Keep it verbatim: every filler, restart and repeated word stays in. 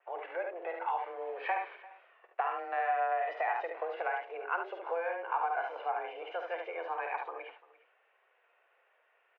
und würden den auf den Chef, dann äh, ist der erste Impuls vielleicht, ihn anzubrüllen, aber das ist wahrscheinlich nicht das Richtige, sondern erstmal mich.